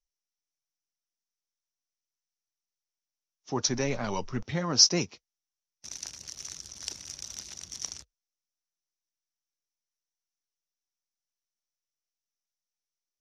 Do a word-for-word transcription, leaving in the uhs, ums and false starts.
For today I will prepare a steak.